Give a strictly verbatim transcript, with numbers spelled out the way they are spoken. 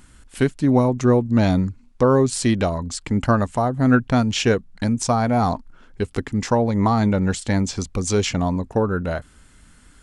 Fifty well-drilled men, Burroughs Sea Dogs, can turn a five hundred ton ship inside out if the controlling mind understands his position on the quarterdeck.